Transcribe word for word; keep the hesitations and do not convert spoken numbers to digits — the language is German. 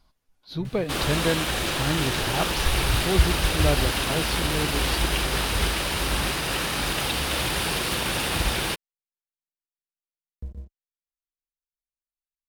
Superintendent Heinrich Herbst, Vorsitzender der Kreissynode